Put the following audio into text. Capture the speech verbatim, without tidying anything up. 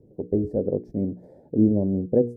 päťdesiatročným významným predstaviteľom